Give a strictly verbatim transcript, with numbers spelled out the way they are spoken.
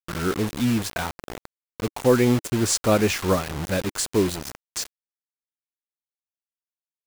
murder of Eve's apple, according to the Scottish rhyme that exposes it.